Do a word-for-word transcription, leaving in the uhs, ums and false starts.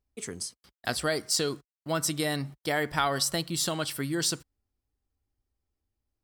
patrons. That's right. So once again, Gary Powers, thank you so much for your support.